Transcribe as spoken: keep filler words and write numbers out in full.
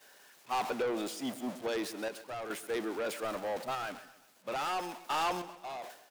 Pappadeaux's a seafood place, and that's Crowder's favorite restaurant of all time. But I'm, I'm uh,